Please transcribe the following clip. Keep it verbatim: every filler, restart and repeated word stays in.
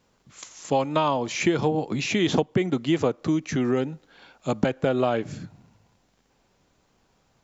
For now, she, she is hoping to give her two children a better life.